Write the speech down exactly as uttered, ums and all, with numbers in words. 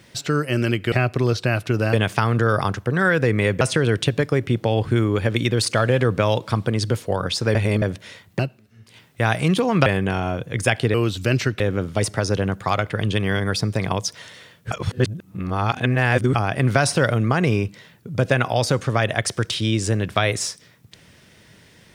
and then it goes capitalist after that. Been a founder or entrepreneur. They may have been investors, are typically people who have either started or built companies before. So they have that. Yeah, angel investment, uh, executive, venture, a vice president of product or engineering or something else, uh, invest their own money, but then also provide expertise and advice